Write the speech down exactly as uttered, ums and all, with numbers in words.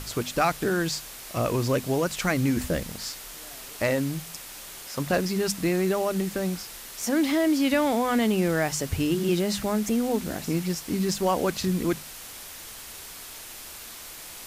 switch doctors. Uh, it was like, well, let's try new things. And sometimes you just you don't want new things. Sometimes you don't want a new recipe. You just want the old recipe. You just you just want what you what.